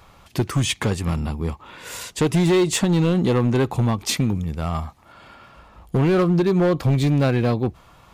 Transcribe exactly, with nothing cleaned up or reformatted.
또 두 시까지 만나고요. 저 디제이 천이는 여러분들의 고막 친구입니다. 오늘 여러분들이 뭐 동짓날이라고